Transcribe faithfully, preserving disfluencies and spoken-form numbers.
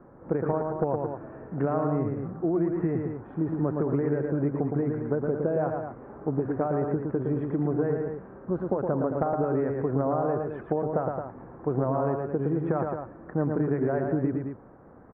prehod po glavni ulici, šli smo se ogledati tudi kompleks B P T-ja, obiskali tudi tržiški muzej. Gospod ambasador je poznavalec športa, poznavalec tržiča, k nam pride kdaj tudi